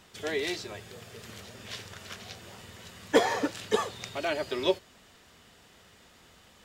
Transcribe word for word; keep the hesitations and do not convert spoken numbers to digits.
Very easily. I don't have to look.